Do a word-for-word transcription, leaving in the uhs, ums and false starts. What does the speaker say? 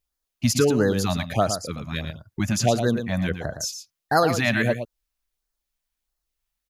He still lives on the cusp of Atlanta with his husband and their pets. Alexander had